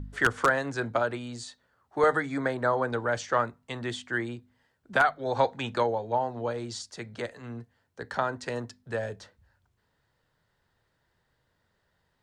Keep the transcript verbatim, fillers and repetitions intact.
If your friends and buddies, whoever you may know in the restaurant industry, that will help me go a long ways to getting the content that